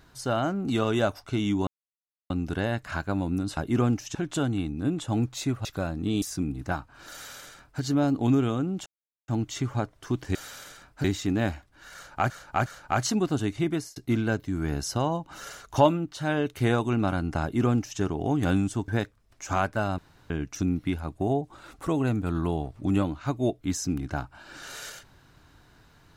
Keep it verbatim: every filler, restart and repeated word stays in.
여야 국회의원들의 가감없는 이런 주제 혈전이 있는 정치화 시간이 있습니다. 하지만 오늘은 정치화투 대신에 아, 아, 아침부터 저희 케이비에스 일 라디오에서 검찰 개혁을 말한다 이런 주제로 연속획 좌담을 준비하고 프로그램별로 운영하고 있습니다.